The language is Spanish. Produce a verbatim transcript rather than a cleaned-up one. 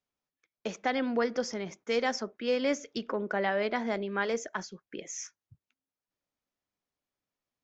Están envueltos en esteras o pieles y con calaveras de animales a sus pies.